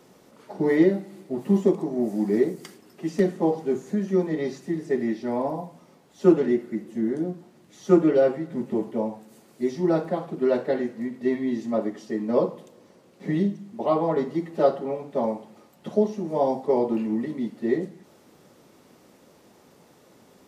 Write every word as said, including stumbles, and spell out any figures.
queer ou tout ce que vous voulez, qui s'efforce de fusionner les styles et les genres, ceux de l'écriture, ceux de la vie tout autant, et joue la carte de l'académisme avec ses notes, puis, bravant les dictats où l'on tente trop souvent encore de nous limiter,